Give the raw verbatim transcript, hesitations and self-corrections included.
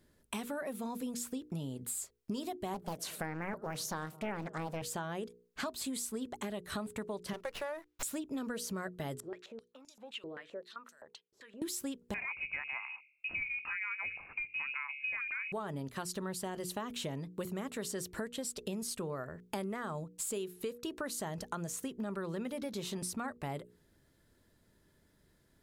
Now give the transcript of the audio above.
Ever-evolving sleep needs. Need a bed that's firmer or softer on either side? Helps you sleep at a comfortable temperature? Sleep Number smart beds let you individualize your comfort, so you sleep better. One in customer satisfaction with mattresses purchased in-store. And now, save fifty percent on the Sleep Number limited edition smart bed.